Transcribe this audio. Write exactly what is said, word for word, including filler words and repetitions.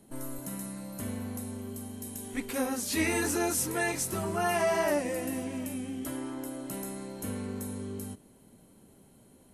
Because Jesus makes the way.